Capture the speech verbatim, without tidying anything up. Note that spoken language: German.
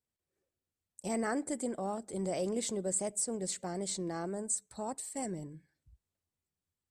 Er nannte den Ort in der englischen Übersetzung des spanischen Namens Port Famine.